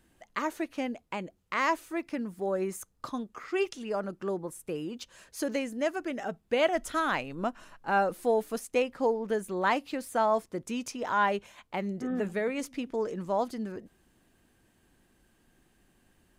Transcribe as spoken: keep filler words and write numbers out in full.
African and African voice concretely on a global stage. So there's never been a better time uh, for, for stakeholders like yourself, the D T I, and mm. the various people involved in the